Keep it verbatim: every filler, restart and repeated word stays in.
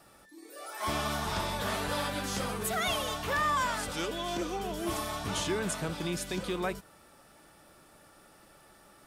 Tiny car! Still on hold. Insurance companies think you're like